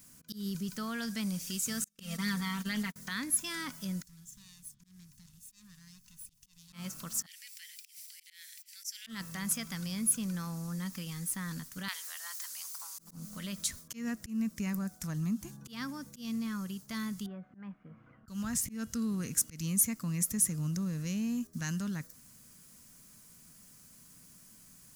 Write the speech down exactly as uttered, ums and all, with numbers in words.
y vi todos los beneficios que era dar la lactancia, entonces me mentalicé, ¿verdad? Y que sí quería esforzarme para que fuera no solo lactancia también, sino una crianza natural, ¿verdad? También con, con colecho. ¿Qué edad tiene Tiago actualmente? Tiago tiene ahorita diez meses. ¿Cómo ha sido tu experiencia con este segundo bebé dando lactancia?